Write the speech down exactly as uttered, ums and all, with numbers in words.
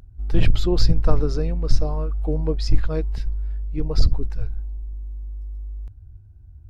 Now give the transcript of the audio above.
Três pessoas sentadas em uma sala com uma bicicleta e uma scooter.